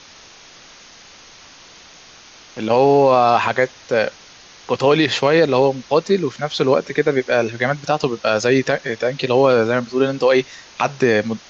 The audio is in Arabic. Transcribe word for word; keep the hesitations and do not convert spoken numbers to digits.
اللي هو حاجات قتالي شويه، اللي هو مقاتل، وفي نفس الوقت كده بيبقى الهجمات بتاعته بيبقى زي تا- تانك، اللي هو زي ما بتقول ان انت ايه، حد